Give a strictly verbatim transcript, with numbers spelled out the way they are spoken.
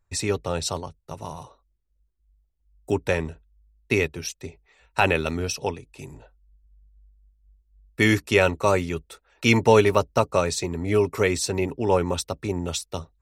jotain salattavaa. Kuten, tietysti, hänellä myös olikin. Pyyhkiän kaiut kimpoilivat takaisin Mule Graysonin uloimasta pinnasta,